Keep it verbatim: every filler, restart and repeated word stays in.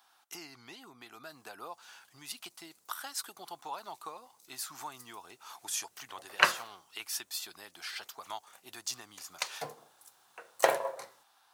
aimée aux mélomanes d'alors, une musique était presque contemporaine encore et souvent ignorée, au surplus dans des versions exceptionnelles de chatoiement et de dynamisme.